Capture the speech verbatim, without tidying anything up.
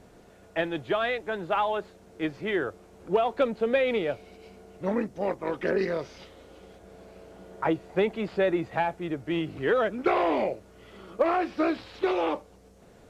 And the giant Gonzalez is here. Welcome to Mania. No me importa lo que digas. I think he said he's happy to be here. And no! I said shut up!